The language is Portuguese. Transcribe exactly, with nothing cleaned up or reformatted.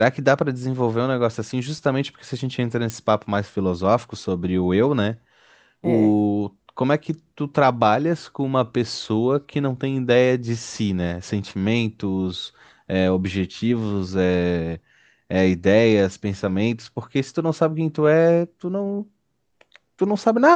Será que dá pra desenvolver um negócio assim, justamente porque se a gente entra nesse papo mais filosófico sobre o eu, né? É. O... Como é que tu trabalhas com uma pessoa que não tem ideia de si, né? Sentimentos, é, objetivos, é, é, ideias, pensamentos, porque se tu não sabe quem tu é, tu não, tu não sabe nada,